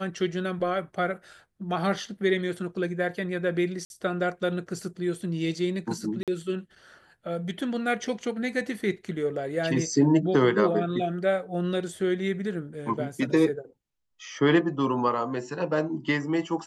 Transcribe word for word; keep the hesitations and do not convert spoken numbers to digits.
çocuğuna para, harçlık veremiyorsun okula giderken ya da belli standartlarını kısıtlıyorsun, yiyeceğini kısıtlıyorsun. Bütün bunlar çok çok negatif etkiliyorlar. Yani kesinlikle bu, öyle bu abi. anlamda onları söyleyebilirim ben bir sana de Sedat. Şöyle bir durum var abi, mesela ben gezmeyi çok